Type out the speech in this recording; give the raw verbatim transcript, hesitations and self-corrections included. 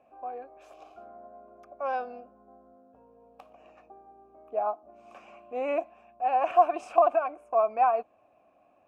freue. Ähm, ja, nee, äh, habe ich schon Angst vor, mehr als